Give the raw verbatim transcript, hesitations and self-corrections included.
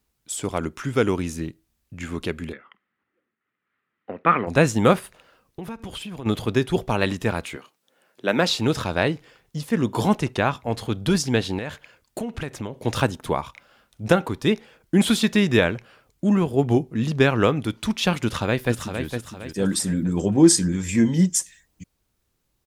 sera le plus valorisé du vocabulaire. En parlant d'Asimov, on va poursuivre notre détour par la littérature. La machine au travail y fait le grand écart entre deux imaginaires complètement contradictoires. D'un côté, une société idéale, où le robot libère l'homme de toute charge de travail fastidieuse. C'est le, le robot, c'est le vieux mythe